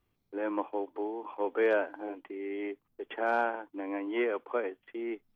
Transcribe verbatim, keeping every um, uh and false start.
และมาโฮบูโฮเบียที่จะช้าในงานเยี่ยมเพื่อที่